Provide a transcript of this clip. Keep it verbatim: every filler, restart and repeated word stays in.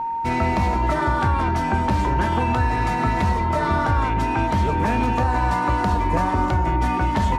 Una cometa l'ho prenotata